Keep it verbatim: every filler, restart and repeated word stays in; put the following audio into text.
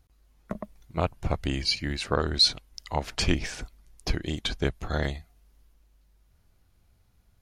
Mud puppies use rows of teeth to eat their prey.